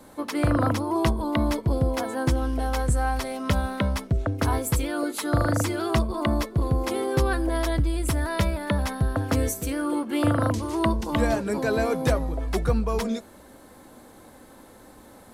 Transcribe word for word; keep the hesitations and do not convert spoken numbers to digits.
Will be my boo. Bazalonda bazalema, I still choose you. You're the one that I desire. You still be my boo. Yeah, nangaleo dab, ukamba uni.